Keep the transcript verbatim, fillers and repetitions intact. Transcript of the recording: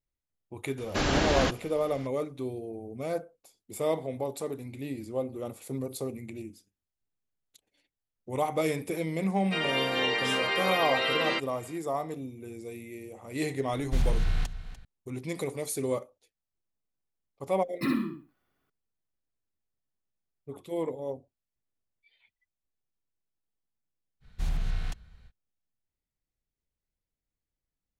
وكده. انما بعد كده بقى لما والده مات بسببهم برضه، بسبب الانجليز، والده يعني في الفيلم مات بسبب الانجليز، وراح بقى ينتقم منهم. آه، وكان وقتها كريم عبد العزيز عامل زي هيهجم عليهم برضه، والاتنين كانوا في نفس الوقت. فطبعا دكتور اه.